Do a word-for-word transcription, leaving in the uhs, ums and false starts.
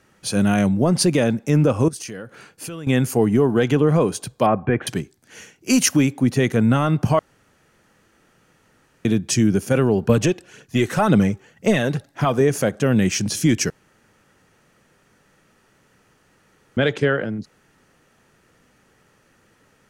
And I am once again in the host chair, filling in for your regular host, Bob Bixby. Each week, we take a non-part related to the federal budget, the economy, and how they affect our nation's future. Medicare and